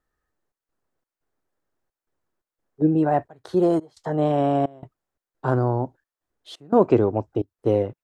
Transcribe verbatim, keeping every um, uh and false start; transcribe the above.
海はやっぱり綺麗でしたね。あの、シュノーケルを持って行って